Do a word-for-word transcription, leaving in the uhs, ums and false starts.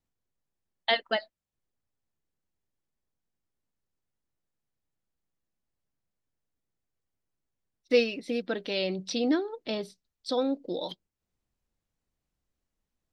Tal cual. Sí, sí, porque en chino es Zhongguo.